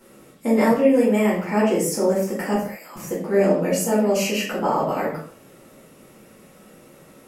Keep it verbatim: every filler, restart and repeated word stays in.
An elderly man crouches to lift the covering off the grill where several shish kebab are